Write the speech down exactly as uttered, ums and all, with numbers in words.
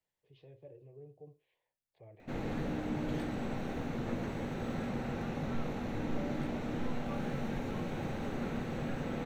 مفيش اي فرق ما بينكم. فالحته دي انا كنت شايفها ان